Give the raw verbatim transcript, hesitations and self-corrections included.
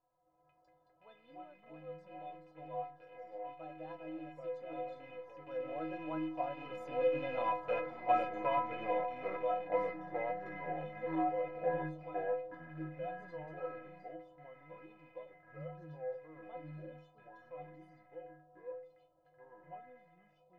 When you are going into multiple offers, by that I mean a situation where more than one party is submitting an offer on a property that you would like on a property that you would like on a property that is offered the most money or even both. That is offered the most money or even both. Money usually